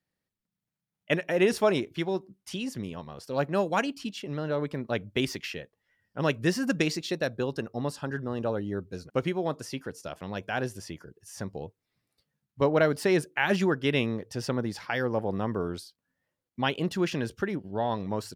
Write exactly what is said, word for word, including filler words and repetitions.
And it is funny. People tease me almost. They're like, no, why do you teach in Million Dollar Weekend like basic shit? I'm like, this is the basic shit that built an almost one hundred million dollars a year business. But people want the secret stuff. And I'm like, that is the secret. It's simple. But what I would say is, as you are getting to some of these higher level numbers, my intuition is pretty wrong most of